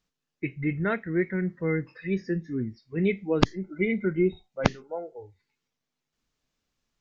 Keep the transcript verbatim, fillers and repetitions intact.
It did not return for three centuries when it was reintroduced by the Mongols.